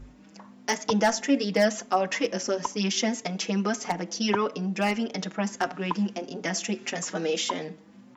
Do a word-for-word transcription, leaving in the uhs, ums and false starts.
As industry leaders, our trade associations and chambers have a key role in driving enterprise upgrading and industry transformation.